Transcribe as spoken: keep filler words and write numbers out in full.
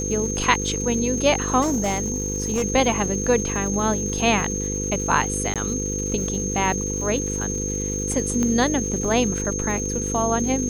You'll catch it when you get home then, so you'd better have a good time while you can, advised Sam, thinking Bab great fun, since none of the blame of her pranks would fall on him.